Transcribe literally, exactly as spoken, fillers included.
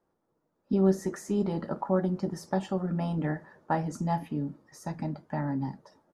He was succeeded, according to the special remainder, by his nephew, the second Baronet.